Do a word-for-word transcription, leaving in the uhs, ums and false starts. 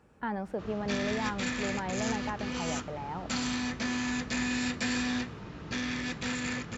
อ่านหนังสือพิมพ์วันนี้หรือยังรู้ไหมเรื่องนายกล้าเป็นข่าวใหญ่ไปแล้ว